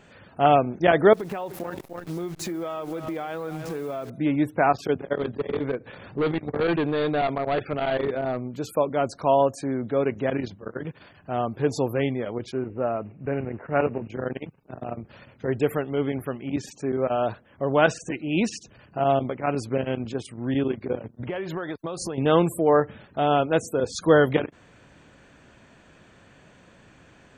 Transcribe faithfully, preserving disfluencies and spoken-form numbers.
Um, yeah, I grew up in California, moved to uh, Whidbey Island to uh, be a youth pastor there with Dave at Living Word, and then uh, my wife and I um, just felt God's call to go to Gettysburg, um, Pennsylvania, which has uh, been an incredible journey. Um, very different moving from east to, uh, or west to east, um, but God has been just really good. Gettysburg is mostly known for, um, that's the square of Gettysburg.